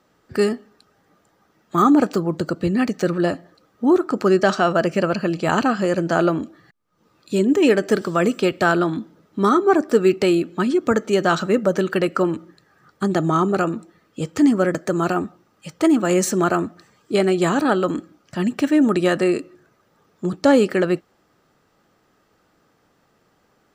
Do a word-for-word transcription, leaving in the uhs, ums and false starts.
மாமரத்து வீட்டுக்கு பின்னாடி தெருவில் ஊருக்கு புதிதாக வருகிறவர்கள் யாராக இருந்தாலும் எந்த இடத்திற்கு வழி கேட்டாலும் மாமரத்து வீட்டை மையப்படுத்தியதாகவே பதில் கிடைக்கும். அந்த மாமரம் எத்தனை வருடத்து மரம், எத்தனை வயசு மரம் என யாராலும் கணிக்கவே முடியாது. முத்தாயி கிழவி